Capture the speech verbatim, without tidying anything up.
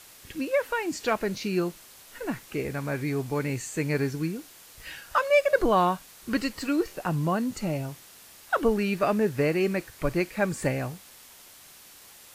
Dwi a fine strap and shield, and I ken I'm a real bonny singer as weel. I'm nae gonna blaw, but the truth I mun tell. I believe I'm a very McBuddick himsel.